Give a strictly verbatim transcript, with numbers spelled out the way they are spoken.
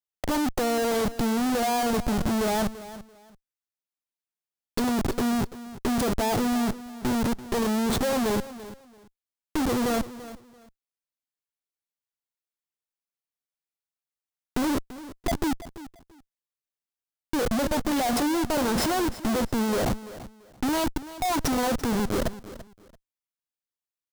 punto de tu vida, de tu vida, intentar un sueño. De populación de información de tu vida, no es tu vida.